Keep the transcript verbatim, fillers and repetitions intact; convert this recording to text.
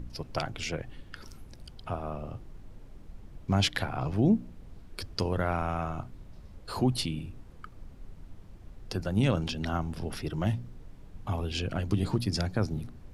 to tak, že uh, máš kávu, ktorá chutí teda nie len, že nám vo firme, ale že aj bude chutiť zákazník.